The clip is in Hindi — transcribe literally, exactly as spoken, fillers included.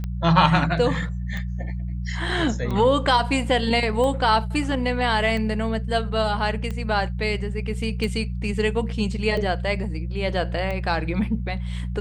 तो सही वो है। काफी चलने वो काफी सुनने में आ रहा है इन दिनों, मतलब अ, हर किसी बात पे जैसे किसी किसी तीसरे को खींच लिया जाता है, घसीट लिया जाता है एक आर्ग्यूमेंट में। तो